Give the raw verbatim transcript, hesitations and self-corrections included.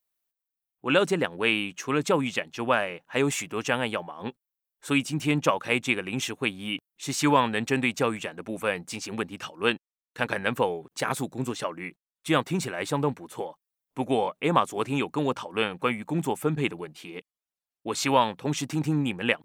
我了解两位除了教育展之外，还有许多专案要忙，所以今天召开这个临时会议，是希望能针对教育展的部分进行问题讨论，看看能否加速工作效率。这样听起来相当不错。不过 Emma 昨天有跟我讨论关于工作分配的问题，我希望同时听听你们俩